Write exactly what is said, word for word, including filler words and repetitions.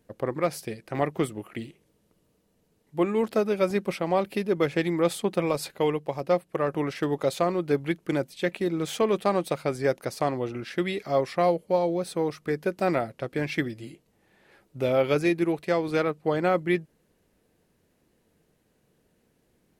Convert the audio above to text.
پر مرستې تمرکز وکړي. بل لور ته د غزې په شمال کې د بشري مرستو ترلاسه کولو په هدف پر راټول شویو کسانو د برید په نتیجه کې له سلو تنو څخه زیات کسان وژل شوي او شاوخوا اوه سوه شپېته تنه ټپیان شوي دي. د غزې د روغتیا وزارت په وینا برید